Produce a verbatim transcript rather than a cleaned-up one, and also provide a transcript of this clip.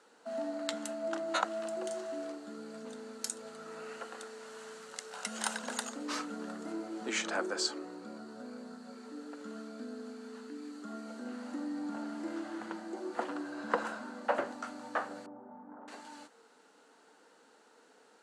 You should have this.